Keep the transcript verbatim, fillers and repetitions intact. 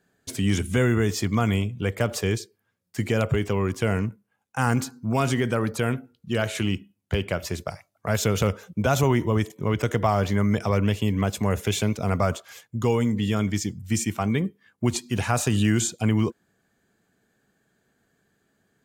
to use very, very cheap money, like Cap says, to get a predictable return. And once you get that return, you actually pay Cap says back, right? So, so that's what we what we what we talk about, you know, about making it much more efficient and about going beyond V C, V C funding, which it has a use and it will